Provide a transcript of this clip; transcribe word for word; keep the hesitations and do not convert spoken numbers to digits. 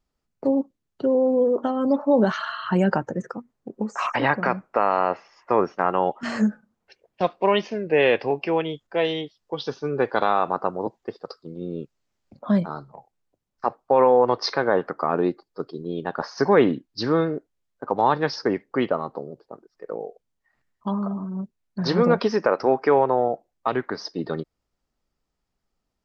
東京側の方が早かったですか？遅早かっくはない。た。そうですね。あの、札幌に住んで、東京に一回引っ越して住んでからまた戻ってきた時に、はい。あの、札幌の地下街とか歩いてた時に、なんかすごい自分、なんか周りの人がゆっくりだなと思ってたんですけど、あなんかあ、なる自分がほど。気づいたら東京の歩くスピードに